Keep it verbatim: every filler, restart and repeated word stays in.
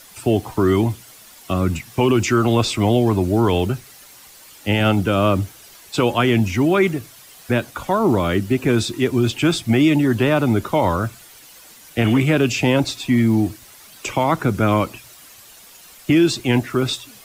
full crew, uh, photojournalists from all over the world. And uh, so I enjoyed that car ride because it was just me and your dad in the car. And we had a chance to talk about his interest